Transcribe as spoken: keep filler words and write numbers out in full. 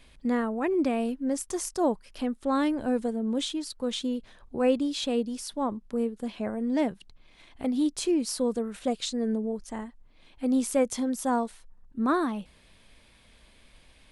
Now one day, Mister Stork came flying over the mushy squishy, wady shady swamp where the heron lived, and he too saw the reflection in the water, and he said to himself, "My,